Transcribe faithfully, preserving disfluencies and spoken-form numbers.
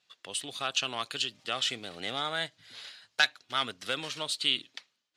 poslucháča. No a keďže ďalší mail nemáme, tak máme dve možnosti.